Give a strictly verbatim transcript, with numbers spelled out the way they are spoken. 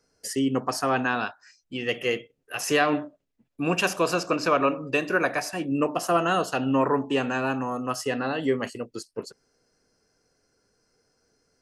Sí, no pasaba nada. Y de que hacía un, muchas cosas con ese balón dentro de la casa y no pasaba nada, o sea, no rompía nada, no, no hacía nada. Yo imagino, pues, por